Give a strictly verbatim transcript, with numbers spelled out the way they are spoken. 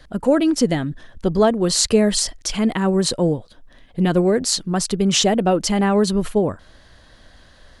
According to them, the blood was scarce ten hours old. In other words, must have been shed about ten hours before.